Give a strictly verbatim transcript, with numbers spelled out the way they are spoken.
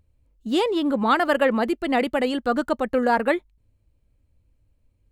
ஏன் இங்கு மாணவர்கள் மதிப்பெண் அடிப்படையில் பகுக்கப்பட்டுள்ளார்கள்?